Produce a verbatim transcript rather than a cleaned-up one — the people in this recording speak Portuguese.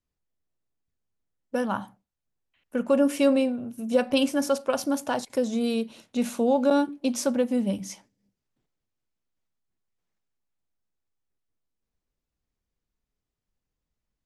Vai lá. Procure um filme, já pense nas suas próximas táticas de, de fuga e de sobrevivência.